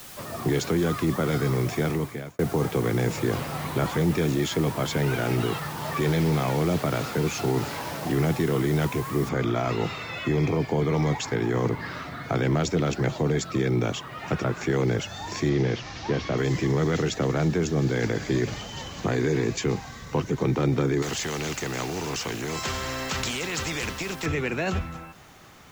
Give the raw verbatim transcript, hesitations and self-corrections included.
Y estoy aquí para denunciar lo que hace Puerto Venecia. La gente allí se lo pasa en grande. Tienen una ola para hacer surf y una tirolina que cruza el lago y un rocódromo exterior, además de las mejores tiendas, atracciones, cines y hasta veintinueve restaurantes donde elegir. Hay derecho, porque con tanta diversión el que me aburro soy yo. ¿Quieres divertirte de verdad?